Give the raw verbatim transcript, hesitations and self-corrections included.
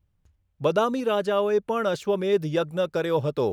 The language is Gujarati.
બદામી રાજાઓએ પણ અશ્વમેધ યજ્ઞ કર્યો હતો.